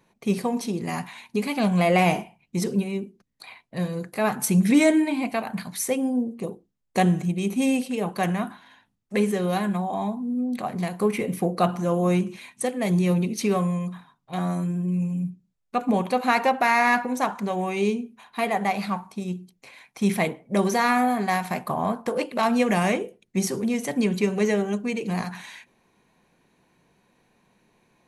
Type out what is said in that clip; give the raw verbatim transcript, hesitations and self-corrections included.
thì không chỉ là những khách hàng lẻ lẻ, ví dụ như ờ, các bạn sinh viên hay các bạn học sinh kiểu cần thì đi thi khi nào cần đó. Bây giờ á, nó gọi là câu chuyện phổ cập rồi, rất là nhiều những trường ờ, cấp một cấp hai cấp ba cũng dhọc rồi, hay là đại học thì thì phải đầu ra là phải có tô ích bao nhiêu đấy. Ví dụ như rất nhiều trường bây giờ nó quy định là